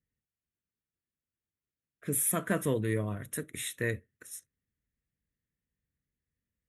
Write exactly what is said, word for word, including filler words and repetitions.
Kız sakat oluyor artık işte.